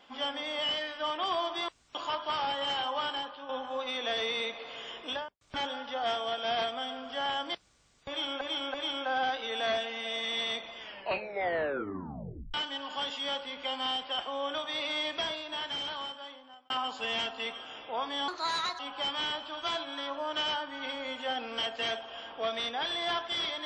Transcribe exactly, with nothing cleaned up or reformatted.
جميع الذنوب والخطايا ونتوب إليك لا ملجأ ولا منجا منك إلا إليك من خشيتك ما تحول به بيننا وبين معصيتك ومن طاعتك ما تبلغنا به جنتك ومن اليقين